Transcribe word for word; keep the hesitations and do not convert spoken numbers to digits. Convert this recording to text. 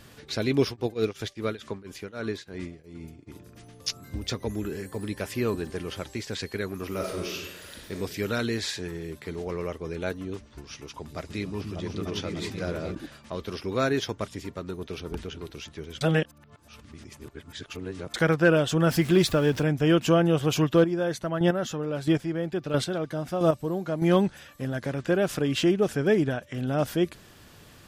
salimos un poco de los festivales convencionales, hay, hay mucha comun- comunicación entre los artistas, se crean unos lazos emocionales eh, que luego a lo largo del año pues los compartimos, pues, yéndonos a visitar a, a otros lugares o participando en otros eventos en otros sitios de España. Carreteras, una ciclista de treinta y ocho años resultó herida esta mañana sobre las diez y veinte tras ser alcanzada por un camión en la carretera Freixeiro-Cedeira, en la A C E C